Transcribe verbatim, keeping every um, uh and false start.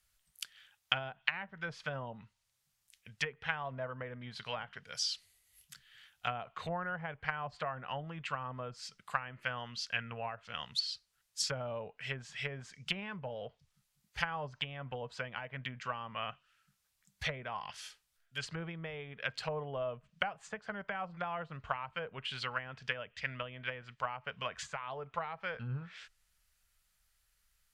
Uh, after this film, Dick Powell never made a musical after this. Uh, Coroner had Powell star in only dramas, crime films, and noir films. So his his gamble, Powell's gamble of saying I can do drama, paid off. This movie made a total of about six hundred thousand dollars in profit, which is around today like ten million dollars today in profit, but like solid profit. Mm-hmm.